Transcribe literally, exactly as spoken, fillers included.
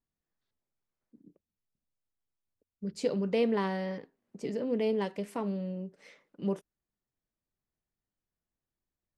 Một triệu một đêm là triệu rưỡi một đêm là cái phòng một